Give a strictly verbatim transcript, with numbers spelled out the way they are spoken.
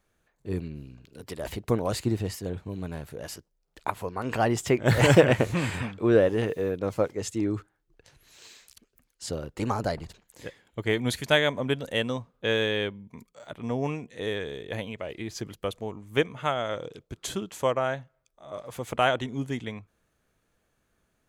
Øhm, og det der er fedt på en Roskilde Festival, hvor man er, altså, har fået mange gratis ting ud af det, øh, når folk er stive. Så det er meget dejligt. Ja. Okay, nu skal vi snakke om, om lidt noget andet. Øh, er der nogen, øh, jeg har egentlig bare et simpelt spørgsmål. Hvem har betydet for dig, for, for dig og din udvikling?